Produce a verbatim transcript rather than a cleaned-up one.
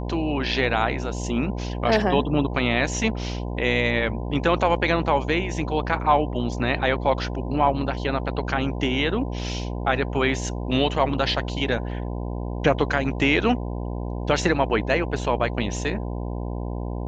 muito gerais, assim. Eu acho que Aham. todo mundo conhece. É, então eu tava pegando, talvez, em colocar álbuns, né? Aí eu coloco, tipo, um álbum da Rihanna pra tocar inteiro. Aí depois um outro álbum da Shakira pra tocar inteiro. Tu acha que seria uma boa ideia? O pessoal vai conhecer?